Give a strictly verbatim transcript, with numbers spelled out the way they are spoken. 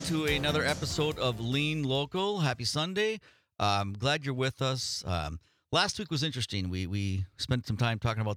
To another episode of Lean Local. Happy Sunday. I'm um, glad you're with us. Um, last week was interesting. We we spent some time talking about